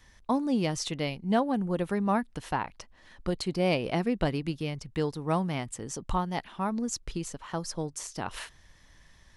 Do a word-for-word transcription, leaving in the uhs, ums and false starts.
Only yesterday, no one would have remarked the fact, but today everybody began to build romances upon that harmless piece of household stuff.